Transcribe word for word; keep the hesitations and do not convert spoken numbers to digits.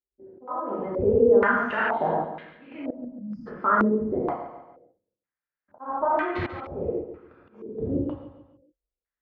Following the T D I structure, you can find the step. Our final tip is to keep